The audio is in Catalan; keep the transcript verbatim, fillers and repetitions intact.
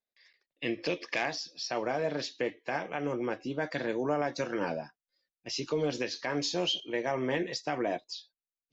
En tot cas, s'haurà de respectar la normativa que regula la jornada, així com els descansos legalment establerts.